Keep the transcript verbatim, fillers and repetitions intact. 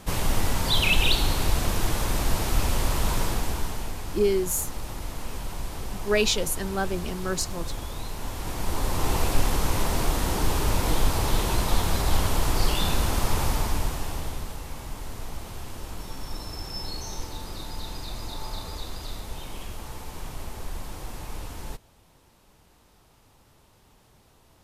is gracious and loving and merciful to you.